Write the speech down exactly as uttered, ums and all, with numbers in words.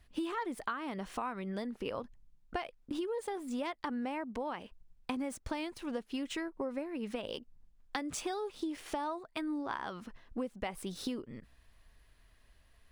He had his eye on a farm in Linfield, but he was as yet a mere boy, and his plans for the future were very vague, until he fell in love with Bessie Houghton.